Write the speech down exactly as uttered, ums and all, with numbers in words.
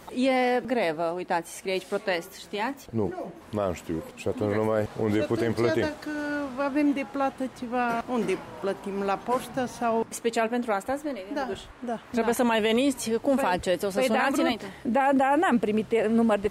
E grevă, uitați, scrie aici protest, știați? Nu, n-am știut. Și atunci numai unde și putem plăti. Dacă avem de plată ceva, unde plătim, la poștă sau... Special pentru asta ați venit? Da, da. Trebuie da. să mai veniți? Cum păi, faceți? O să păi sunați da, înainte? Da, da, n-am primit număr de